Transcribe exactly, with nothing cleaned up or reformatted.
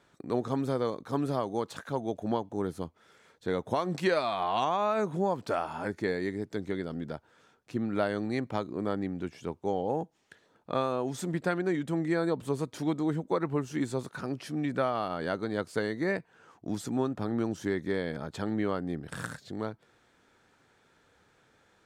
너무 감사하다, 감사하고 착하고 고맙고 그래서 제가 광기야, 아 고맙다 이렇게 얘기했던 기억이 납니다. 김라영님, 박은하님도 주셨고, 아, 웃음 비타민은 유통기한이 없어서 두고두고 효과를 볼 수 있어서 강추입니다. 야근 약사에게, 웃음은 박명수에게. 아, 장미화님, 아, 정말